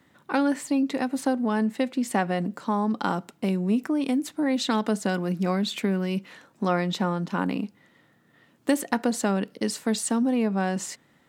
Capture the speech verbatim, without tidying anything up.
are listening to episode one fifty-seven, Calm Up, a weekly inspirational episode with yours truly, Lauren Chalantani. This episode is for so many of us